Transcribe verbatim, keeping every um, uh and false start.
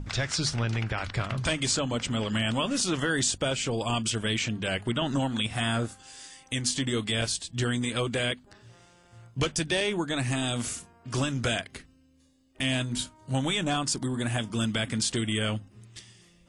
texas lending dot com. Thank you so much, Miller Man. Well, this is a very special observation deck. We don't normally have in-studio guests during the O-Deck, but today we're going to have Glenn Beck. And when we announced that we were going to have Glenn Beck in studio,